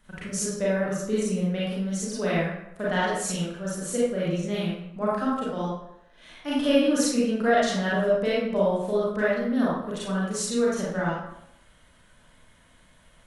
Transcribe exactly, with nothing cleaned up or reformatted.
But Missus Barrett was busy in making Missus Ware, for that it seemed was the sick lady's name, more comfortable, and Katie was feeding Gretchen out of a big bowl full of bread and milk which one of the stewards had brought.